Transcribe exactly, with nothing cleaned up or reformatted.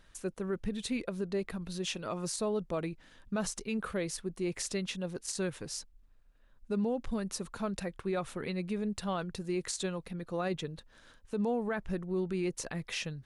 that the rapidity of the decomposition of a solid body must increase with the extension of its surface. The more points of contact we offer in a given time to the external chemical agent, the more rapid will be its action.